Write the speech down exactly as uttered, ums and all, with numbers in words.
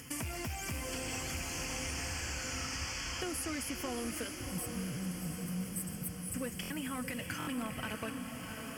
Those stories to follow with Kenny Harkin coming up at about